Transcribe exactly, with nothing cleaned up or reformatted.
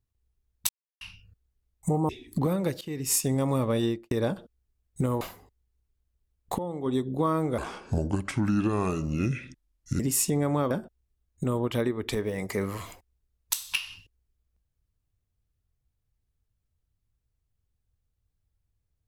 Mu ggwanga ki erisingamu abayeekera no Kongo ly'eggwanga mu gatuliraanye erisingamu aba n'obutali butebenkevu.